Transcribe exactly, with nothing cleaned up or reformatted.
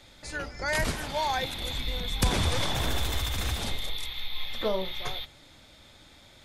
Sir, I asked her why, was he didn't respond to it. Let's go.